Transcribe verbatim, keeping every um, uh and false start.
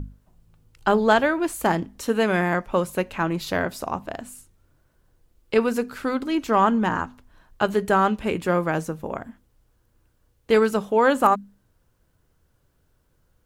A letter was sent to the Mariposa County Sheriff's Office. It was a crudely drawn map of the Don Pedro Reservoir. There was a horizontal